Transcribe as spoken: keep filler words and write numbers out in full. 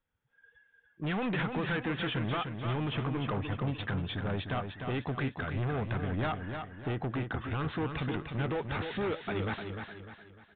日本で発行されている著書には、日本の食文化をひゃくにちかん取材した英国一家日本を食べるや、英国一家フランスを食べるなど多数あります。